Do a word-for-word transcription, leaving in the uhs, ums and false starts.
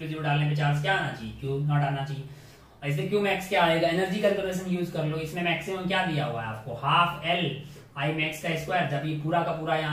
Zero डालने पे charge क्या आना चाहिए, क्यू नॉट आना चाहिए। ऐसे क्यू मैक्स क्या आएगा, एनर्जी कैलकुलेशन यूज कर लो। इसमें मैक्सिमम क्या दिया हुआ है आपको, हाफ एल आई मैक्स का स्क्वायर। जब ये पूरा का पूरा यहाँ